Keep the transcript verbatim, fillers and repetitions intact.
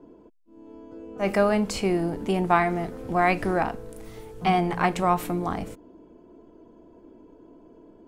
I go into the environment where I grew up and I draw from life.